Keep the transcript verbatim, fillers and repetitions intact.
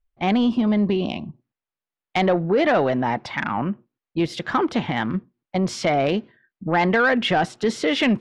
any human being. And a widow in that town used to come to him and say, render a just decision